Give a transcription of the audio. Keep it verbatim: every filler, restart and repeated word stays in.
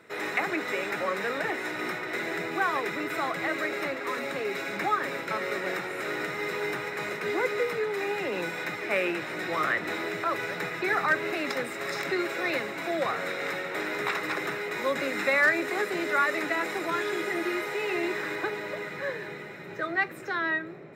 everything on the list. Well, we saw everything on page one of the list. What do you mean, page one? Oh, here are pages two, three, and four. We'll be very busy driving back to Washington, D C Till next time.